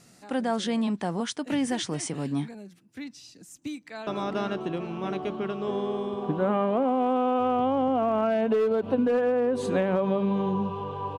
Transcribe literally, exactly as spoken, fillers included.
продолжением того, что произошло сегодня.